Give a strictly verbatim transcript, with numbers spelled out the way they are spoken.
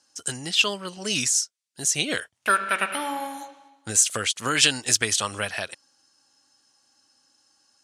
initial release is here. This first version is based on Red Hat